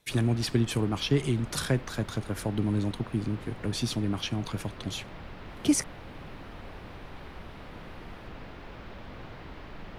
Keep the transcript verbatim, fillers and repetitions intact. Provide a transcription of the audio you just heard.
finalement disponibles sur le marché et une très très très très forte demande des entreprises. Donc là aussi, ce sont des marchés en très forte tension. Qu'est-ce